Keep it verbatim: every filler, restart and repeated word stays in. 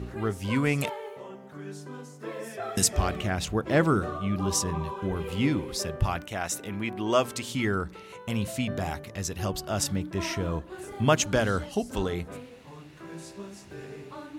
reviewing this podcast wherever you listen or view said podcast, and we'd love to hear any feedback as it helps us make this show much better, hopefully.